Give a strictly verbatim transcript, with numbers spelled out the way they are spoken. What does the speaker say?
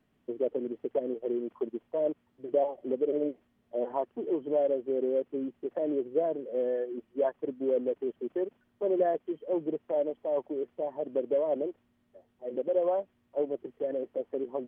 وزارة المدرسەکانی هەرێمی کوردستان لەبەرەوەی هاتوو ئەو ژمارە زۆرەیە پێویستیەکان یەکجار زیاتر بووە لە پێشووتر و لەلایەکیش ئەو گرفتانە تاوەکو ئێستا هەر بەردەوامن لەبەرەوە ئەو مەترسیانە ئێستا سەری هەڵ